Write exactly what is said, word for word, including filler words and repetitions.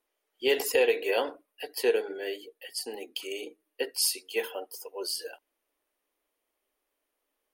Yal targa ad tremmey, ad tneggi, ad d-sseggixent tɣuzza.